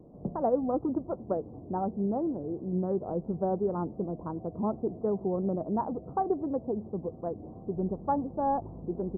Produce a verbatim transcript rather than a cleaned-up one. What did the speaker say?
Hello, welcome to Book Break. Now, as you know me, you know that I proverbial answer my pants. I can't sit still for one minute, and that has kind of been the case for Book Break. We've been to Frankfurt, we've been to